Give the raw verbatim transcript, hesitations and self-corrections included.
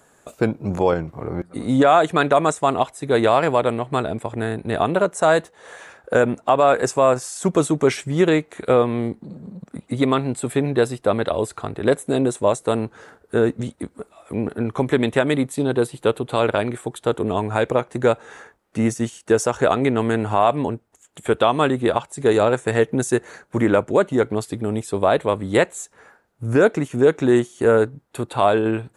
finden wollen? Oder wie? Ja, ich meine, damals waren achtziger Jahre, war dann nochmal einfach eine, eine andere Zeit. Ähm, aber es war super, super schwierig, ähm, jemanden zu finden, der sich damit auskannte. Letzten Endes war es dann äh, wie, ein, ein Komplementärmediziner, der sich da total reingefuchst hat und auch ein Heilpraktiker, die sich der Sache angenommen haben und für damalige achtziger Jahre Verhältnisse, wo die Labordiagnostik noch nicht so weit war wie jetzt, wirklich, wirklich äh, total